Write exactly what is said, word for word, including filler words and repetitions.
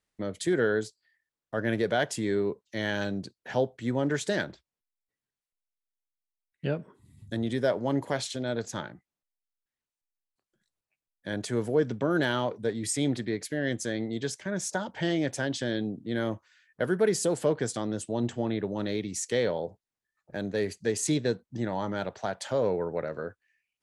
of tutors are going to get back to you and help you understand. Yep. And you do that one question at a time. And to avoid the burnout that you seem to be experiencing, you just kind of stop paying attention. You know, everybody's so focused on this one twenty to one eighty scale, and they, they see that, you know, I'm at a plateau or whatever.